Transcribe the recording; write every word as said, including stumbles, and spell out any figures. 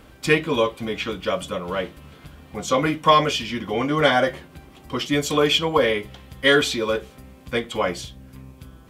take a look to make sure the job's done right. When somebody promises you to go into an attic, push the insulation away, air seal it, think twice.